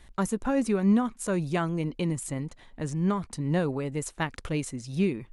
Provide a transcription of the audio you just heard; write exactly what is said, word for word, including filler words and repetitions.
I suppose you are not so young and innocent as not to know where this fact places you.